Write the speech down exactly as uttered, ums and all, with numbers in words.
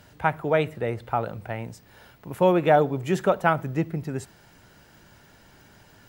pack away today's palette and paints. But before we go, we've just got time to dip into the